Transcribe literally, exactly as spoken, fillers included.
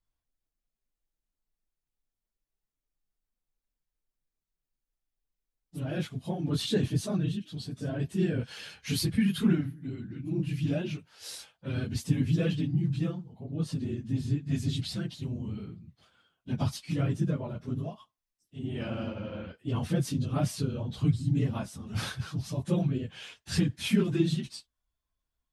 Ouais, je comprends. Moi aussi, j'avais fait ça en Égypte. On s'était arrêté, heu, je sais plus du tout le le le nom du village, heu, mais c'était le village des Nubiens. Donc en gros, c'est des des é des Égyptiens qui ont, heu, la particularité d'avoir la peau noire et heu et en fait, c'est une race, heu, entre guillemets «race», hein, on s'entend, mais très pure d'Égypte.